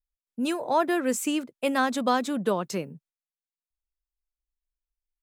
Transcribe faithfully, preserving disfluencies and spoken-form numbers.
New order received in ajubaju dot in.